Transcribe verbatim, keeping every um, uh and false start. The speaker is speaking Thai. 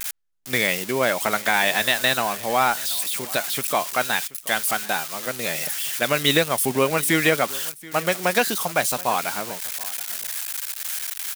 เหนื่อยด้วยออกกำลังกายอันเนี้ยแน่นอนเพราะว่าชุดชุดเกาะก็หนักการฟันดาบมันก็เหนื่อยแล้วมันมีเรื่องของฟุตเวิร์กมันฟีลเดียวกับมันมันก็คือคอมแบทสปอร์ตอะครับผม